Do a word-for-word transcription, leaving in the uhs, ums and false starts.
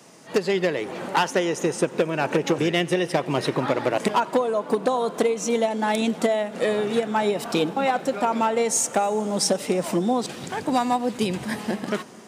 douăzeci de lei. Asta este săptămâna Crăciun. Bineînțeles că acum se cumpără brad. Acolo, cu două, trei zile înainte, e mai ieftin. Noi atât am ales ca unul să fie frumos. Acum am avut timp.